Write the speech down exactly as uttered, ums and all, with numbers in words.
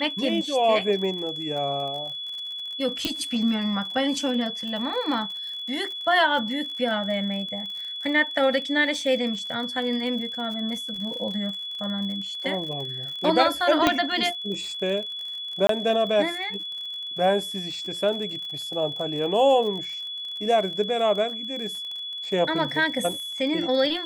Neydi yemiştik. o A V M'nin adı ya? Yok hiç bilmiyorum bak. Ben hiç öyle hatırlamam ama büyük bayağı büyük bir A V M'ydi. Hani hatta oradakiler de şey demişti. Antalya'nın en büyük A V M'si bu oluyor falan demişti. Allah Allah. E Ondan ben, sonra orada böyle işte benden habersiz. Evet. Bensiz işte sen de gitmişsin Antalya'ya. Ne olmuş? İleride de beraber gideriz. Şey yapınca. Ama kanka ben, senin e, olayın